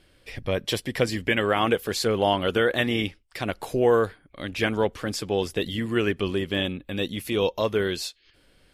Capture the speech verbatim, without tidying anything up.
But just because you've been around it for so long, are there any kind of core or general principles that you really believe in and that you feel others